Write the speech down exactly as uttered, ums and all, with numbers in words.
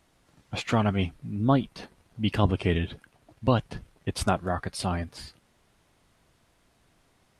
Astronomy "might" be complicated, but it's not rocket science.